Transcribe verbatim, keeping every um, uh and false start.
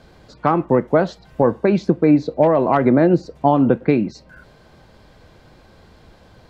Camp request for face-to-face oral arguments on the case.